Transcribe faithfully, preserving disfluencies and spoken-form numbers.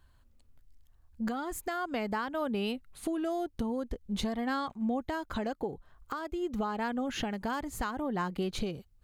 ઘાસના મેદાનોને ફૂલો, ધોધ, ઝરણાં, મોટા ખડકો આદિ દ્વારાનો શણગાર સારો લાગે છે.